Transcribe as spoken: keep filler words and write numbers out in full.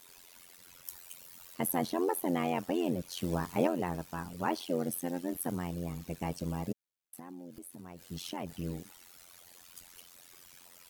Hasashen masana ya bayyana cewa a yau Laraba washewar sararin samaniya da gajimare samu bisa maki sha biyu.